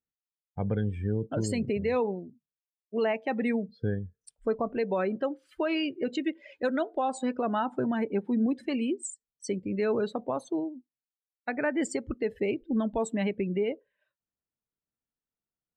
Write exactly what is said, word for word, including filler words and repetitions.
Abrangeu tudo. Você entendeu? O leque abriu. Sim. Foi com a Playboy. Então foi, eu tive, eu não posso reclamar, foi uma, eu fui muito feliz, você entendeu? Eu só posso agradecer por ter feito, não posso me arrepender.